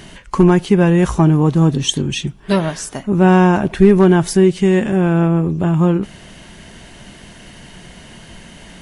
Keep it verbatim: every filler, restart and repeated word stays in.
کمکی برای خانواده ها داشته باشیم. درسته. و توی وانفسایی که به حال